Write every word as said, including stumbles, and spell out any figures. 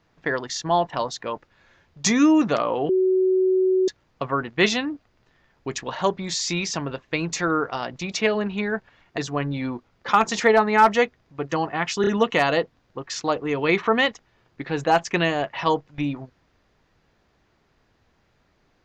fairly small telescope. Do, though, averted vision, which will help you see some of the fainter uh, detail in here, is when you concentrate on the object but don't actually look at it, look slightly away from it, because that's going to help the